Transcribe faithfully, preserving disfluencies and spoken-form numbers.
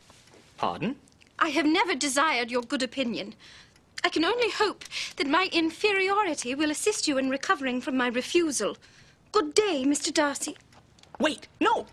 Pardon? I have never desired your good opinion. I can only hope that my inferiority will assist you in recovering from my refusal. Good day, Mister Darcy. Wait, no!